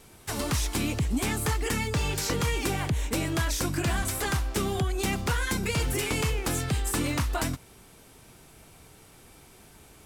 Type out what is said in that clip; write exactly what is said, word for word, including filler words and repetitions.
Не заграничные, и нашу красоту не победить.